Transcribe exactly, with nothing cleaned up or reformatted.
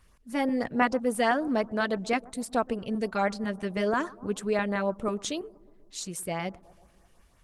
Then Mademoiselle might not object to stopping in the garden of the villa, which we are now approaching, she said.